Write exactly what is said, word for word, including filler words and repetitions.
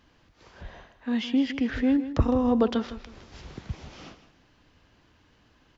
российский фильм про роботов